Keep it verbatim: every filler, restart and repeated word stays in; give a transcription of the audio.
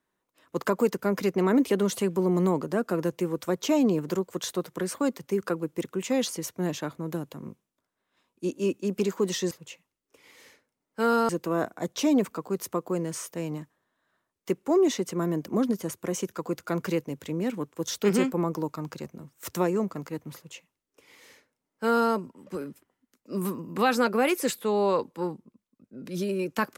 Вот какой-то конкретный момент, я думаю, что их было много, да, когда ты вот в отчаянии, вдруг вот что-то происходит, и ты как бы переключаешься и вспоминаешь, ах, ну да, там, и, и, и переходишь из случая. А... Из этого отчаяния в какое-то спокойное состояние. Ты помнишь эти моменты? Можно тебя спросить какой-то конкретный пример? Вот, вот что угу. тебе помогло конкретно, в твоем конкретном случае? А, важно оговориться, что... И так